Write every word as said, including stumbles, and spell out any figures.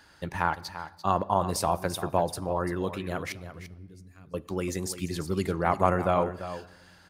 impact um, on this offense for Baltimore. You're looking at Rashad, who doesn't have like blazing speed. He's a really good route runner, though.